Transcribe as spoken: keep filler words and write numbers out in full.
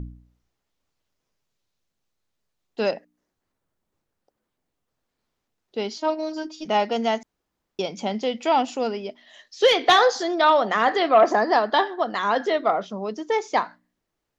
对对，消工资替代更加眼前这壮硕的眼，所以当时你知道我拿这本，我想想，当时我拿到这本的时候，我就在想，